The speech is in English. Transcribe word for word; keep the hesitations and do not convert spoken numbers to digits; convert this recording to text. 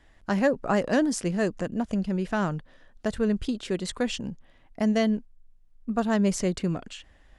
I hope, I earnestly hope, that nothing can be found that will impeach your discretion, and then but I may say too much.